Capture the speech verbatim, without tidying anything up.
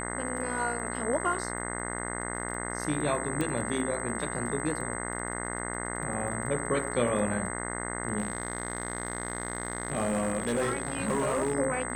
Bên uh, Hàn Quốc á. xê lờ tôi biết mà G-Dragon chắc chắn tôi biết rồi. uh, Heartbreaker này. Uh, đây đây Haru Haru